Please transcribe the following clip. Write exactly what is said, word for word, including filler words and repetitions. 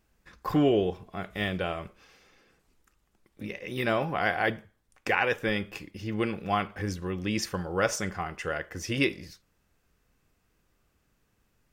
cool. Uh, and, um, yeah, you know, I, I got to think he wouldn't want his release from a wrestling contract because he